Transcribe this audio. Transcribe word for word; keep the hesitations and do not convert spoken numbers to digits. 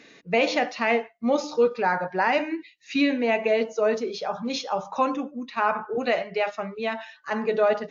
welcher Teil muss Rücklage bleiben. Viel mehr Geld sollte ich auch nicht auf Kontoguthaben oder in der von mir angedeuteten